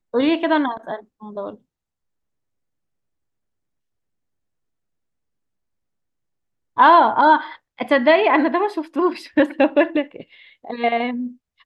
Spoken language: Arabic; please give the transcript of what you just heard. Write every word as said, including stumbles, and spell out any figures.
قولي لي كده انا هسألك الموضوع ده. اه اه تصدقي انا ده ما شفتوش بس اقول لك إيه. آم،